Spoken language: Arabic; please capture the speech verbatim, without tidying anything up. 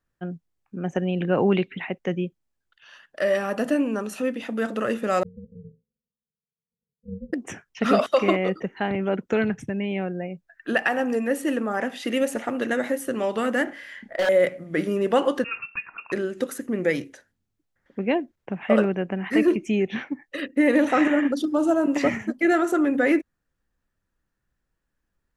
مثلا يلجأوا لك في الحتة دي؟ آه، عادة أنا أصحابي بيحبوا ياخدوا رأيي في العلاقة. شكلك آه، تفهمي بقى دكتورة نفسانية ولا ايه؟ لا، أنا من الناس اللي معرفش ليه، بس الحمد لله بحس الموضوع ده آه، ب- يعني بلقط التوكسيك من بعيد. بجد؟ طب حلو، ده ده انا احتاج كتير. يعني الحمد لله، لما بشوف مثلا شخص كده مثلا من بعيد